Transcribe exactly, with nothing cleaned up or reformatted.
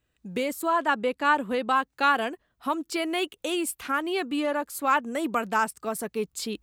बेस्वाद आ बेकार होयबाक कारण हम चेन्नईक एहि स्थानीय बियरक स्वाद नहि बर्दाश्त कऽ सकैत छी।